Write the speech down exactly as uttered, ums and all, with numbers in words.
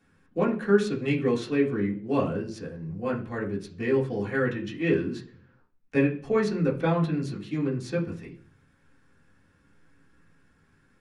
One curse of Negro slavery was, and one part of its baleful heritage is, that it poisoned the fountains of human sympathy.